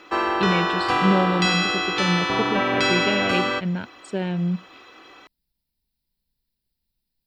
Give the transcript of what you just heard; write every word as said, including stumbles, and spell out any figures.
you know, just normal members of the general public every day, and that's um